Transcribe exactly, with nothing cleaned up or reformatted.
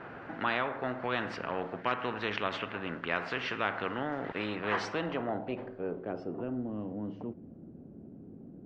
mai au concurență, au ocupat optzeci la sută din piață și dacă nu îi restrângem un pic ca să dăm un suc